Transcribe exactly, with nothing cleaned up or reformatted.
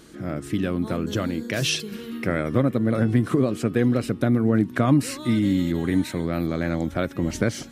filla d'un tal Johnny Cash, que dona també la benvinguda al setembre, September When It Comes, i obrim saludant l'Helena González. Com estàs?